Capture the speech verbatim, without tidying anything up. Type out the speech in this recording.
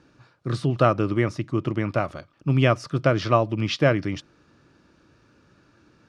resultado da doença que o atormentava. Nomeado secretário-geral do Ministério da